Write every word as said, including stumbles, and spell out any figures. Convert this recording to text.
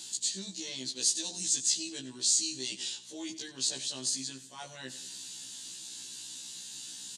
two games, but still leads the team in receiving. forty-three receptions on the season, five hundred